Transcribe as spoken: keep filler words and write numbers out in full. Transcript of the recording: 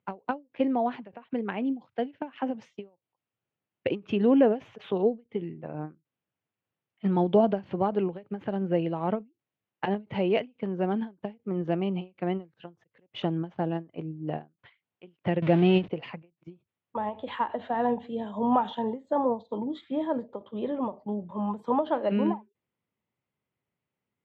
أو أو كلمة واحدة تحمل معاني مختلفة حسب السياق. فأنتِ لولا بس صعوبة ال الموضوع ده في بعض اللغات مثلًا زي العربي، أنا متهيأ لي كان زمانها انتهت من زمان هي كمان الtranscription مثلًا ال الترجمات الحاجات دي. معاكِ حق فعلًا فيها، هم عشان لسه ما وصلوش فيها للتطوير المطلوب، هم بس هم شغالين إمم.